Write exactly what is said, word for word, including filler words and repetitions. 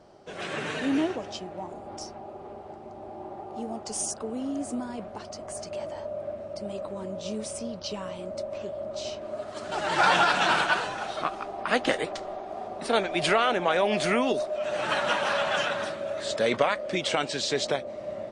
You know what you want. You want to squeeze my buttocks together to make one juicy giant peach. I, I get it. You're trying to make me drown in my own drool. Stay back, Pete Francis' sister.